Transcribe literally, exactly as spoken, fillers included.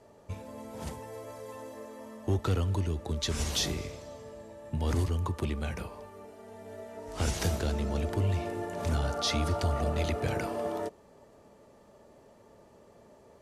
ఒక రంగులో కొంచెముంచి మరో రంగు పులిమాడో అర్థం కాని మలుపుల్ని నా జీవితంలో నిలిపాడు.